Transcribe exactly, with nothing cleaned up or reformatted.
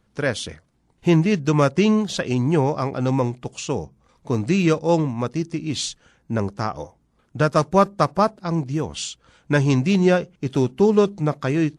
thirteen. Hindi dumating sa inyo ang anumang tukso, kundi yoong matitiis ng tao. Datapwat tapat ang Diyos na hindi niya itutulot na kayo'y